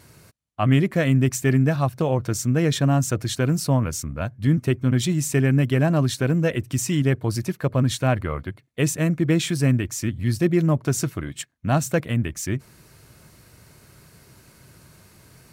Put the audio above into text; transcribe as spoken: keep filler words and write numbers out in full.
Amerika endekslerinde hafta ortasında yaşanan satışların sonrasında, dün teknoloji hisselerine gelen alışların da etkisiyle pozitif kapanışlar gördük. S and P beş yüz endeksi yüzde bir virgül sıfır üç, Nasdaq endeksi